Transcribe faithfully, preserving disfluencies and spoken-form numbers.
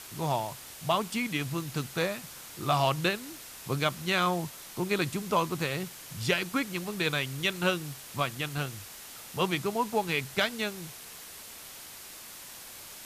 của họ, báo chí địa phương thực tế là họ đến và gặp nhau, có nghĩa là chúng tôi có thể giải quyết những vấn đề này nhanh hơn và nhanh hơn, bởi vì có mối quan hệ cá nhân.